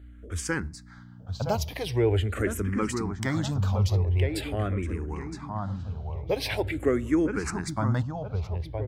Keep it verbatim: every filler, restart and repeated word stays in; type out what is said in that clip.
percent. And that's because Real Vision creates the most engaging content in the entire media world. Let us help you grow your business by making your business by